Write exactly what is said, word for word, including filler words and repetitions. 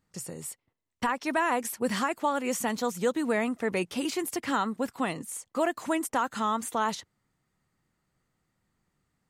Pack your bags with high-quality essentials you'll be wearing for vacations to come with Quince. Go to quince.com slash